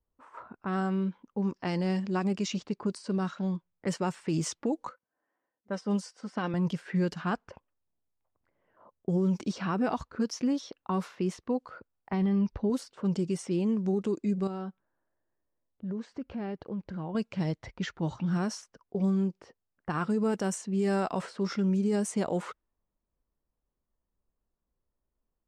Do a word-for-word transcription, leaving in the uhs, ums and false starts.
ähm, um eine lange Geschichte kurz zu machen, es war Facebook, das uns zusammengeführt hat. Und ich habe auch kürzlich auf Facebook einen Post von dir gesehen, wo du über Lustigkeit und Traurigkeit gesprochen hast und darüber, dass wir auf Social Media sehr oft